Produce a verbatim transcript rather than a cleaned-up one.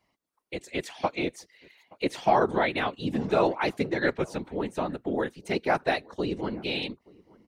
It's it's it's it's hard right now, even though I think they're going to put some points on the board. If you take out that Cleveland game,